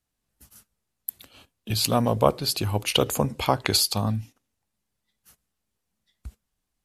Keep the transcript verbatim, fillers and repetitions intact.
Islamabad ist die Hauptstadt von Pakistan.